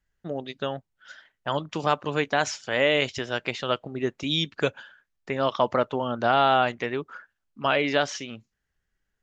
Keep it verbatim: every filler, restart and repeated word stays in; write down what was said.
mundo. Então, é onde tu vai aproveitar as festas, a questão da comida típica, tem local pra tu andar, entendeu? Mas assim,